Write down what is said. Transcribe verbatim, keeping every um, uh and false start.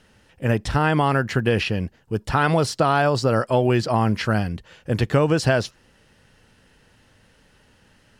in a time-honored tradition with timeless styles that are always on trend. And Tecovas has